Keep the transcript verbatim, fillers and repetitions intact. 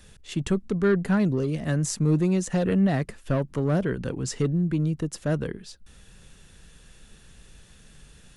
She took the bird kindly, and, smoothing his head and neck, felt the letter that was hidden beneath its feathers.